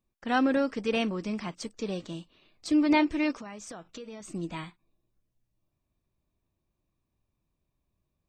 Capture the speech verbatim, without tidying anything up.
그러므로 그들의 모든 가축들에게 충분한 풀을 구할 수 없게 되었습니다.